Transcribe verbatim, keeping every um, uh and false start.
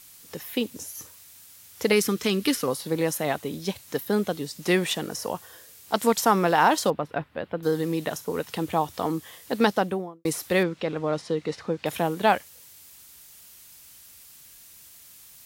det finns. Till dig som tänker så så vill jag säga att det är jättefint att just du känner så. Att vårt samhälle är så pass öppet att vi vid middagsbordet kan prata om ett metadonmissbruk eller våra psykiskt sjuka föräldrar.